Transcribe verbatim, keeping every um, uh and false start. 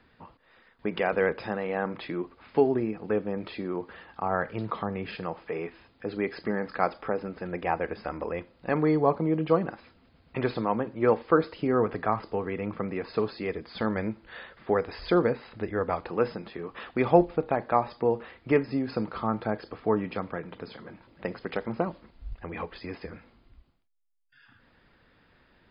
We gather at ten a.m. to fully live into our incarnational faith as we experience God's presence in the gathered assembly, and we welcome you to join us. In just a moment, you'll first hear with a gospel reading from the associated sermon for the service that you're about to listen to. We hope that that gospel gives you some context before you jump right into the sermon. Thanks for checking us out, and we hope to see you soon.